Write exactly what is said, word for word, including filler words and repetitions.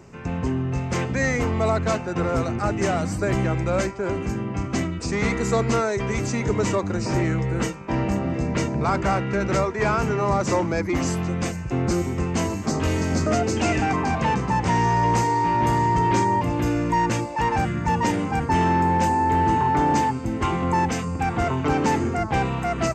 Dimmi la cattedrale, a di a stecchi andate. Sì che sono nato, dici che mi sono cresciuto. La cattedrale di anni non la so mai vista.